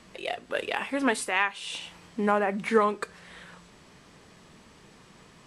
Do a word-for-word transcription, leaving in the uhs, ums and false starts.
But yeah, but yeah, here's my stash. Not that drunk.